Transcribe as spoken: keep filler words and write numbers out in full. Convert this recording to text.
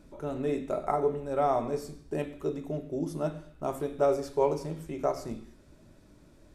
caneta, água mineral, nesse tempo de concurso, né, na frente das escolas sempre fica assim.